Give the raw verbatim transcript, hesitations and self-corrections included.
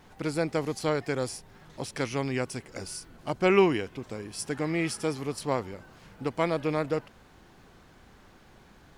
prezydenta Wrocławia, teraz oskarżony Jacek S. Apeluję tutaj z tego miejsca z Wrocławia do pana Donalda